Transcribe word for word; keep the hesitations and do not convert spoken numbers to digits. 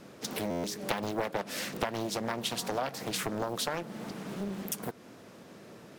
Danny Webber. Danny's a Manchester lad, he's from Longside.